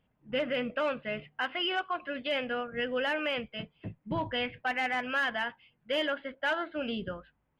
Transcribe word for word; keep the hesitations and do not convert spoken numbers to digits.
Desde entonces ha seguido construyendo regularmente buques para la Armada de los Estados Unidos.